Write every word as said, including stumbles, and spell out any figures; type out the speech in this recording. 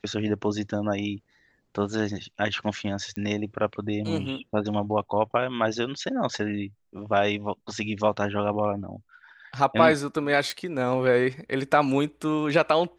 pessoas depositando aí todas as, as confianças nele para podermos uhum. fazer uma boa Copa, mas eu não sei não se ele vai vo- conseguir voltar a jogar bola, não. Eu não- Rapaz, eu também acho que não, velho. Ele tá muito. Já tá um